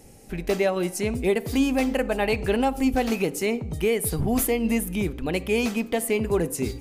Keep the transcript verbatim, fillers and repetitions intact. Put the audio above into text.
ফ্রিতে দেওয়া হয়েছে। এর ফ্রি ইভেন্টের ব্যানারে গার্না ফ্রি ফায়ার লিখেছে guess who send this gift, মানে কে এই গিফটটা সেন্ড করেছে।